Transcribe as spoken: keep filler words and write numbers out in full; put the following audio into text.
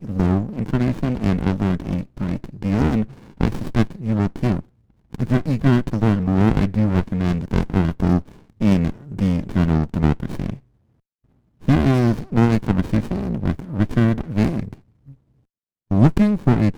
low information and avoid a great deal, and I suspect you will too. If you're eager to learn more, I do recommend that article in the Journal of Democracy. Here is my conversation with Richard Vague. Looking for a